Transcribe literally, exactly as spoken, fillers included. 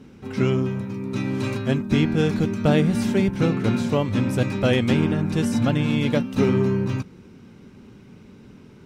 Crew. And people could buy his free programs from him, sent by mail, and his money got through.